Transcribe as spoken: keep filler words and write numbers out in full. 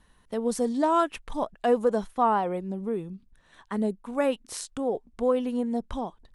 There was a large pot over the fire in the room, and a great stork boiling in the pot,